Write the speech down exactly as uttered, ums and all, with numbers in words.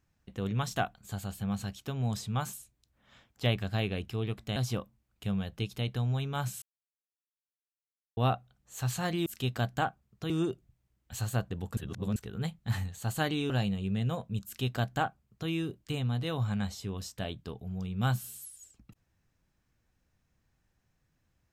ておりました笹瀬正樹と申します。ジャイカ 海外協力隊ラジオ、今日もやっていきたいと思います。は刺さり付け方という、刺さって僕ですけどね刺さり由来の夢の見つけ方というテーマでお話をしたいと思います。